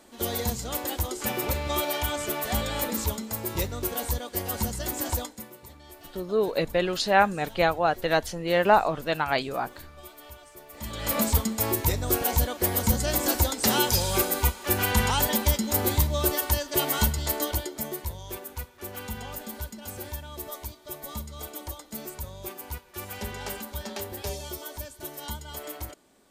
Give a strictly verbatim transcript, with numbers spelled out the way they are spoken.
Hoy es otra cosa, muy poderosa televisión, tiene un trasero que causa sensación. Du epe luzean merkeago ateratzen direla ordenagailuak. Tiene un trasero que causa sensación, sabor. Al ejecutivo de antes dramático lo embrujó. Moviendo el trasero poquito a poco lo conquistó.